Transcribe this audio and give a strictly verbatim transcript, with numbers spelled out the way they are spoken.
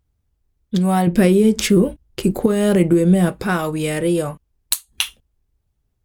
Nywal pa Yecu kikwero i dwe me apar wiye aryo